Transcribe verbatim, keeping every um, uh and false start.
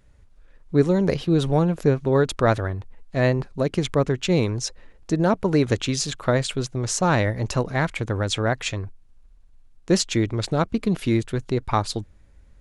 We learn that he was one of the Lord's brethren, and, like his brother James, did not believe that Jesus Christ was the Messiah until after the resurrection. This Jude must not be confused with the Apostle